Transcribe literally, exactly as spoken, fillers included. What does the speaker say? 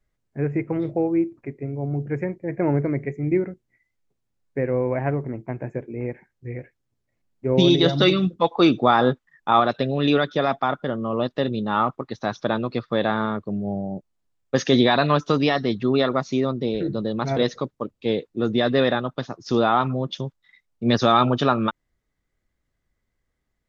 Eso sí es como un hobby que tengo muy presente. En este momento me quedé sin libros, pero es algo que me encanta hacer, leer, leer. Yo Sí, yo leía estoy mucho. un poco igual. Ahora tengo un libro aquí a la par, pero no lo he terminado porque estaba esperando que fuera como, pues que llegaran ¿no? estos días de lluvia, algo así, donde, donde es más Claro, fresco, porque los días de verano pues sudaba mucho y me sudaba mucho las manos.